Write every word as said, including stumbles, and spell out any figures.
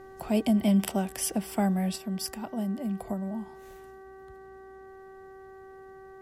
quite an influx of farmers from Scotland and Cornwall.